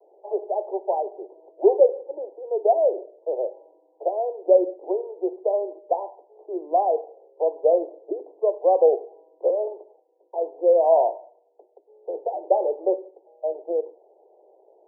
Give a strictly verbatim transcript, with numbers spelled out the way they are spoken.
the sacrifices. Will they finish in a day? Can they bring the stones back to life from those heaps of rubble, burned as they are? So Sanballat looked and said,